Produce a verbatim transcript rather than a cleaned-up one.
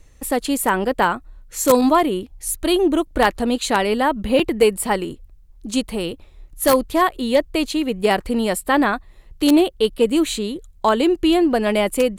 प्रवासाची सांगता सोमवारी स्प्रिंग ब्रूक प्राथमिक शाळेला भेट देत झाली, जिथे चौथ्या इयत्तेची विद्यार्थिनी असताना तिने एके दिवशी ऑलिंपियन बनण्याचे